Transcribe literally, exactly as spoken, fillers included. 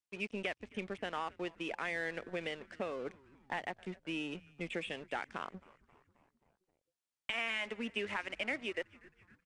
you can get fifteen percent off with the Iron Women code at F two C nutrition dot com. And we do have an interview this